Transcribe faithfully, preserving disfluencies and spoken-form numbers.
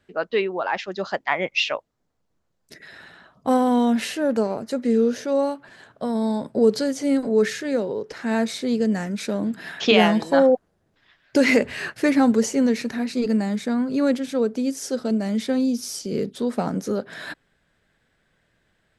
这个对于我来说就很难忍受。哦，是的，就比如说，嗯，我最近我室友他是一个男生，然天呐，后对，非常不幸的是他是一个男生，因为这是我第一次和男生一起租房子，